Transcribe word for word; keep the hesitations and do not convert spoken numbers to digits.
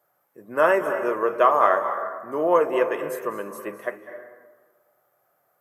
Neither the radar nor the other instruments detect